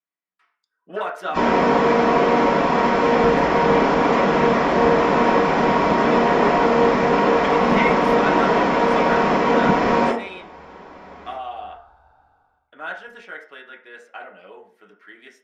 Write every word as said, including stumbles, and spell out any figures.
What's up? Uh, imagine if the Sharks played like this, I don't know, for the previous